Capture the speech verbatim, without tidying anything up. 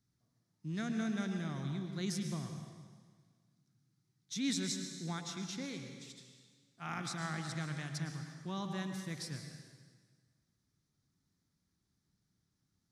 No, no, no, no, you lazy bum. Jesus wants you changed. Oh, I'm sorry, I just got a bad temper. Well, then fix it.